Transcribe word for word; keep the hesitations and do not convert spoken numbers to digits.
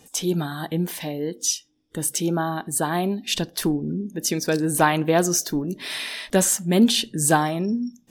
Thema im Feld, das Thema Sein statt Tun, beziehungsweise Sein versus Tun, das Menschsein